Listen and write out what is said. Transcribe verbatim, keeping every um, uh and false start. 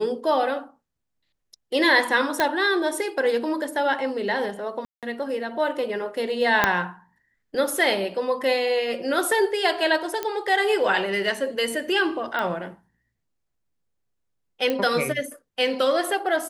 un coro. Y nada, estábamos hablando así, pero yo como que estaba en mi lado, estaba como recogida porque yo no quería, no sé, como que no sentía que las cosas como que eran iguales desde hace, de ese tiempo ahora. Ok. Entonces, en todo ese proceso,